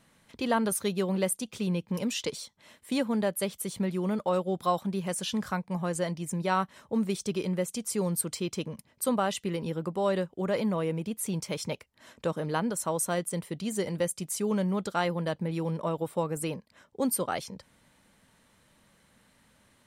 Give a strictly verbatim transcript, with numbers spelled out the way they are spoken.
Die Landesregierung lässt die Kliniken im Stich. vierhundertsechzig Millionen Euro brauchen die hessischen Krankenhäuser in diesem Jahr, um wichtige Investitionen zu tätigen, zum Beispiel in ihre Gebäude oder in neue Medizintechnik. Doch im Landeshaushalt sind für diese Investitionen nur dreihundert Millionen Euro vorgesehen. Unzureichend.